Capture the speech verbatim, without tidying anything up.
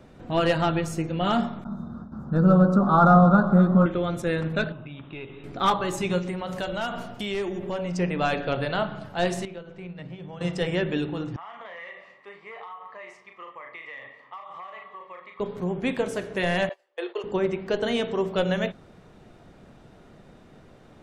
और यहाँ भी सिग्मा देख लो बच्चों आ रहा होगा के इक्वल टू वन से एन तक डी के। तो आप ऐसी गलती मत करना कि ये ऊपर नीचे डिवाइड कर देना, ऐसी गलती नहीं होनी चाहिए, बिल्कुल ध्यान रहे। तो ये आपका इसकी प्रॉपर्टीज है, आप हर एक प्रॉपर्टी को प्रूव भी कर सकते हैं, बिल्कुल कोई दिक्कत नहीं है प्रूफ करने में।